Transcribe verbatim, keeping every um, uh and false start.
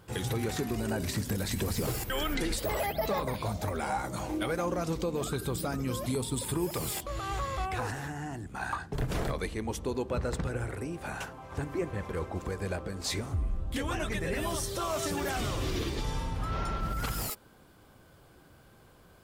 Estoy haciendo un análisis de la situación. Listo. Todo controlado. Haber ahorrado todos estos años dio sus frutos. Calma. No dejemos todo patas para arriba. También me preocupé de la pensión. ¡Qué bueno que tenemos todo asegurado!